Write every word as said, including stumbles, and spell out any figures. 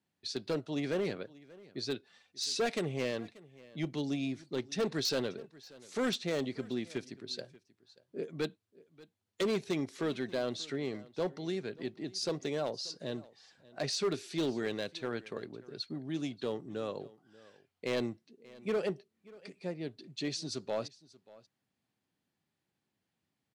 He said, don't believe any of it. He said, secondhand, you believe like ten percent of it. Firsthand, you could believe fifty percent. But anything further downstream, don't believe it. it. It's something else. And I sort of feel we're in that territory with this. We really don't know. And, you know, and God, you know, Jason's a boss.